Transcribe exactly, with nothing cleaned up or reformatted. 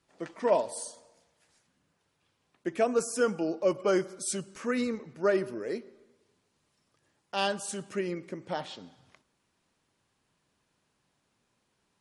The cross, become the symbol of both supreme bravery and supreme compassion.